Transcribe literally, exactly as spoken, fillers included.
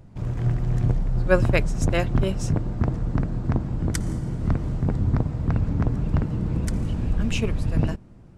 So where the fuck's the staircase? I'm sure it was down there.